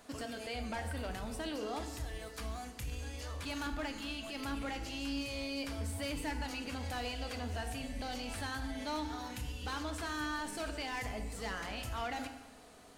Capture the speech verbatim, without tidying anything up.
Escuchándote en Barcelona. Un saludo. ¿Quién más por aquí? ¿Quién más por aquí? César también, que nos está viendo, que nos está sintonizando. Vamos a sortear ya, ¿eh? Ahora mismo.